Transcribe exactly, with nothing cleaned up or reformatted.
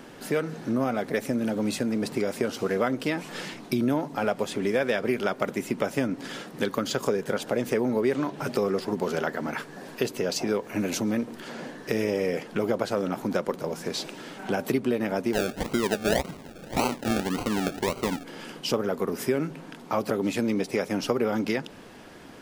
No a la creación de una comisión de investigación sobre Bankia y no a la posibilidad de abrir la participación del Consejo de Transparencia y Buen Gobierno a todos los grupos de la Cámara. Este ha sido, en resumen, eh, lo que ha pasado en la Junta de Portavoces. La triple negativa del Partido Popular a una comisión de investigación sobre la corrupción, a otra comisión de investigación sobre Bankia